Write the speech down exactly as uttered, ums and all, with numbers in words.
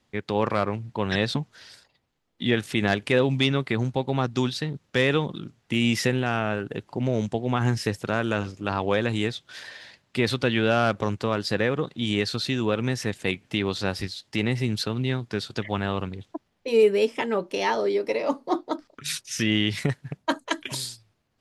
que todo raro con eso. Y al final queda un vino que es un poco más dulce, pero dicen la, es como un poco más ancestral, las, las abuelas y eso, que eso te ayuda de pronto al cerebro y eso si duermes efectivo. O sea, si tienes insomnio, te- eso te pone a dormir. Y deja noqueado, yo creo. Sí.